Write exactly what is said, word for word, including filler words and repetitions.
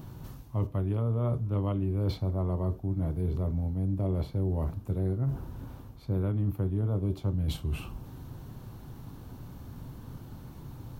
El període de validesa de la vacuna des del moment de la seva entrega serà inferior a dotze mesos.